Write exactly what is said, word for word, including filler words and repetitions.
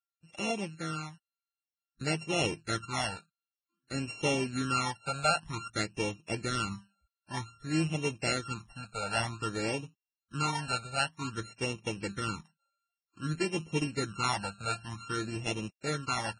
Edinburgh. That's right, that's right. And so, you know, from that perspective, again, with three hundred thousand people around the world, knowing exactly the strength of the bank, we did a pretty good job of making sure we had informed our